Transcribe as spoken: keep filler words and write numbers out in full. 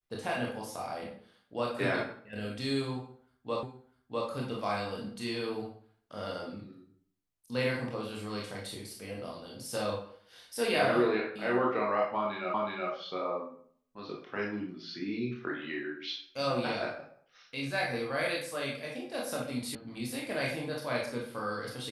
the technical side. What could the Yeah. piano do? What what could the violin do? Um, later composers really tried to expand on them. So so I yeah, really y I worked on Rachmaninoff's, um, was it Prelude in C for years. Oh, yeah. Exactly, right? It's like I think that's something to music, and I think that's why it's good for especially